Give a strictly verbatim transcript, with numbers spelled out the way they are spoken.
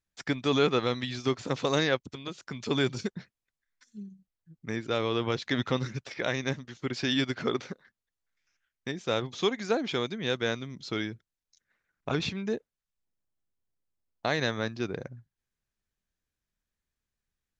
Sıkıntı oluyor da ben bir yüz doksan falan yaptığımda sıkıntı oluyordu. Neyse abi o da başka bir konu artık. Aynen bir fırça yiyorduk orada. Neyse abi bu soru güzelmiş ama değil mi ya? Beğendim bu soruyu. Abi şimdi aynen bence de ya.